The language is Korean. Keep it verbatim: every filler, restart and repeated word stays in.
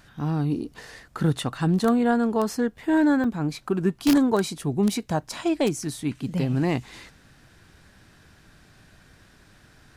아, 그렇죠. 감정이라는 것을 표현하는 방식, 그리고 느끼는 것이 조금씩 다 차이가 있을 수 있기 네. 때문에